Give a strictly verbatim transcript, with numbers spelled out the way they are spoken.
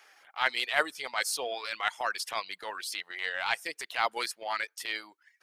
I mean, everything in my soul and my heart is telling me go receiver here. I think the Cowboys want it too.